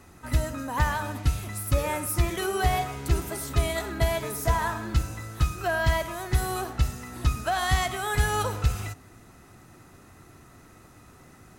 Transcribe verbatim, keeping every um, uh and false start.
København ser en silhuet, du forsvinder med det samme. Hvor er du nu? Hvor er du nu?